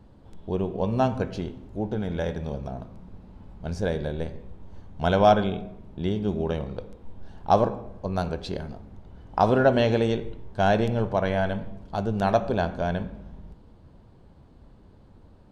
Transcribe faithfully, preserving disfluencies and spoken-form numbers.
ഒരു ഒന്നാം കക്ഷി കൂട്ടിനില്ലായിരുന്നുവെന്നാണ്. മനസ്സിലായില്ലല്ലേ? മലബാറിൽ ലീഗ് കൂടെയുണ്ട്. അവർ ഒന്നാം കക്ഷിയാണ്. അവരുടെ മേഖലയിൽ കാര്യങ്ങൾ പറയാനും അത് നടപ്പിലാക്കാനും